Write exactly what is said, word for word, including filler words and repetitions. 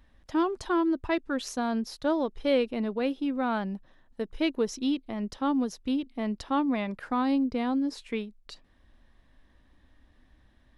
Tom Tom the piper's son stole a pig, and away he run. The pig was eat, and Tom was beat, and Tom ran crying down the street.